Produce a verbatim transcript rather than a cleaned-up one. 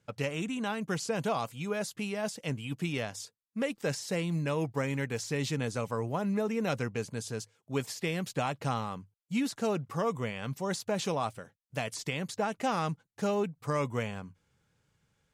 Up to eighty-nine percent off U S P S and U P S. Make the same no-brainer decision as over one million other businesses with Stamps dot com. Use code PROGRAM for a special offer. That's Stamps dot com, code PROGRAM.